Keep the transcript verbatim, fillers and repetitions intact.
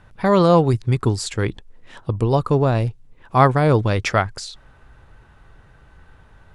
Parallel with Mickle Street, a block away, are railway tracks.